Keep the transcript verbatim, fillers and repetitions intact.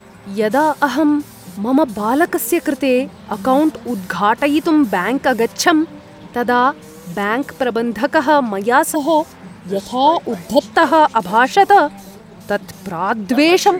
यदा अहं मम बालकस्य कृते अकौण्ट् उद्घाटयितुं ब्याङ्क् अगच्छम् तदा ब्याङ्क् प्रबन्धकः मया सह यथा उद्धतः अभाषत तत् प्राद्वेषम्।